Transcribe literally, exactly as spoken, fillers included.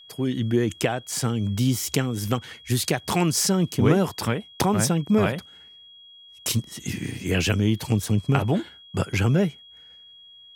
quatre, cinq, dix, quinze, vingt, jusqu'à trente-cinq oui. meurtres. Oui. trente-cinq ouais. meurtres. Ouais. Il n'y a jamais eu trente-cinq meurtres. Ah bon ? Bah, jamais.